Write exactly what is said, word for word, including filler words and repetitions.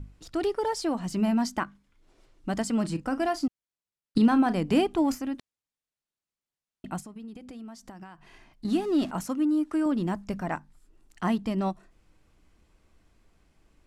一人暮らしを始めました。私も実家暮らし、今までデートをすると遊びに出ていましたが、家に遊びに行くようになってから、相手の